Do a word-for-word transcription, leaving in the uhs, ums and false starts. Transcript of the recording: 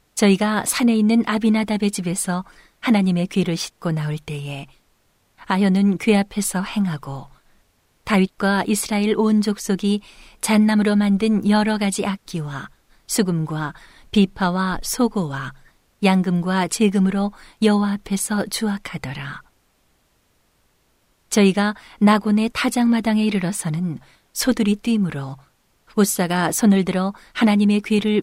저희가 산에 있는 아비나답의 집에서 하나님의 궤를 싣고 나올 때에 아현은 궤 앞에서 행하고 다윗과 이스라엘 온 족속이 잣나무로 만든 여러 가지 악기와 수금과 비파와 소고와 양금과 제금으로 여호와 앞에서 주악하더라. 저희가 나곤의 타작마당에 이르러서는 소들이 뛰므로 웃사가 손을 들어 하나님의 궤를